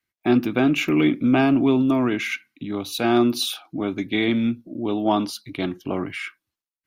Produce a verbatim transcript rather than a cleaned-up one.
And eventually man will nourish your sands where the game will once again flourish.